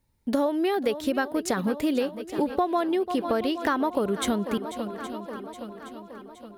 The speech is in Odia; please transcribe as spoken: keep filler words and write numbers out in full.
ଧୌମ୍ୟ ଦେଖିବାକୁ ଚାହୁଁଥିଲେ ଉପମନ୍ୟୁ କିପରି କାମ କରୁଛନ୍ତି।